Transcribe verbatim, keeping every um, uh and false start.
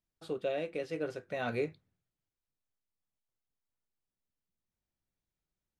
सोचा है कैसे कर सकते हैं आगे?